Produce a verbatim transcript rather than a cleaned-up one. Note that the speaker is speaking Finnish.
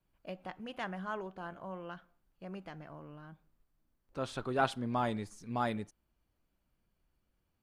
että mitä me halutaan olla ja mitä me ollaan. Tuossa kun Jasmin mainitsi, mainitsi